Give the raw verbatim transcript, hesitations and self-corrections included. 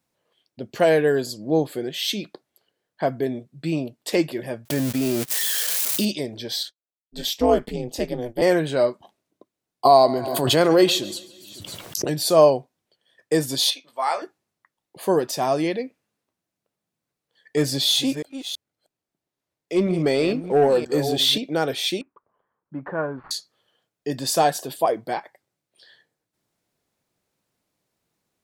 The predators, wolf and the sheep, have been being taken, have been being eaten, just destroyed, being taken advantage of, um, and for generations. And so, is the sheep violent for retaliating? Is the sheep inhumane, or is the sheep not a sheep because it decides to fight back?